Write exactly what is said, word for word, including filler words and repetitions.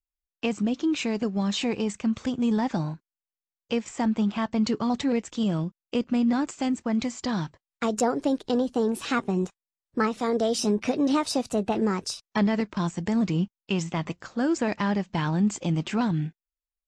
is making sure the washer is completely level. If something happened to alter its keel, it may not sense when to stop. I don't think anything's happened. My foundation couldn't have shifted that much. Another possibility is that the clothes are out of balance in the drum.